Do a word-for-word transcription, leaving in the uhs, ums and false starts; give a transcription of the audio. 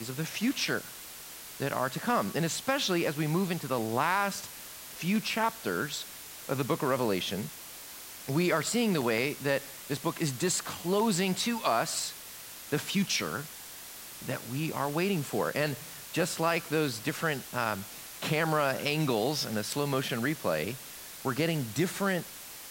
of the future that are to come. And especially as we move into the last few chapters of the book of Revelation, we are seeing the way that this book is disclosing to us the future that we are waiting for. And just like those different um, camera angles and the slow motion replay, we're getting different